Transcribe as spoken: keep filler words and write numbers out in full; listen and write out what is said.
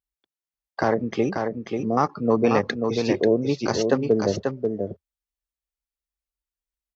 Currently, currently, Mark Nobilet is the only custom builder.